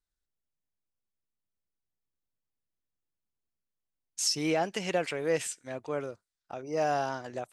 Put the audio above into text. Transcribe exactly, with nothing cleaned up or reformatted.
Sí, antes era al revés, me acuerdo. Había la